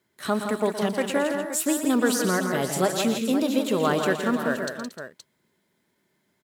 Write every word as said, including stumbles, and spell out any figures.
Comfortable temperature? Sleep Number smart beds let you individualize your comfort.